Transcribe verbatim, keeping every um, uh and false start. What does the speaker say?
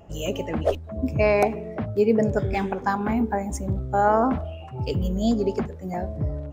ya kita bikin. Oke, okay. Jadi bentuk yang pertama yang paling simple kayak gini, jadi kita tinggal